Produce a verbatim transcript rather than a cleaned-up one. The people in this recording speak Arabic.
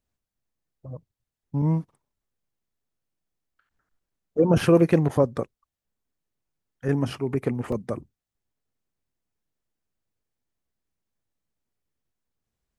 مم. ايه مشروبك المفضل؟ ايه مشروبك المفضل؟